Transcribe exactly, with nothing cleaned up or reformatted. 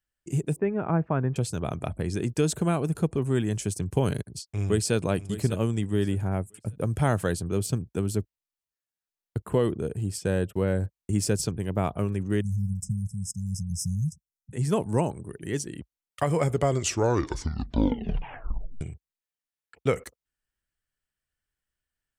The thing that I find interesting about Mbappe is that he does come out with a couple of really interesting points mm. where he said, like, you can only really have, I'm paraphrasing, but there was some, there was a, a quote that he said where he said something about only really he's not wrong, really, is he? I thought I had the balance right. I think Look,